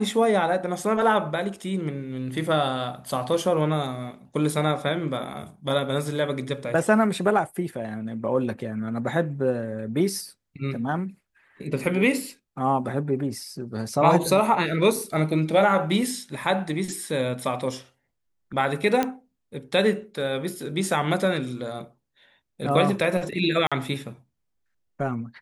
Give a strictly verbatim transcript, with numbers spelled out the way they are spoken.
شويه على قد انا اصلا بلعب بقالي كتير من من فيفا تسعتاشر، وانا كل سنه فاهم ب- بل- بنزل اللعبه الجديده بتاعتها. بس انا مش بلعب فيفا، يعني بقول لك يعني انا بحب آه، بيس. مم. تمام. انت بتحب بيس؟ اه بحب بيس ما صراحة. هو بصراحه انا بص، انا كنت بلعب بيس لحد بيس آه، تسعتاشر. بعد كده ابتدت آه، بيس بيس عامه ال- الكواليتي اه بتاعتها تقل قوي عن فيفا. فاهمك.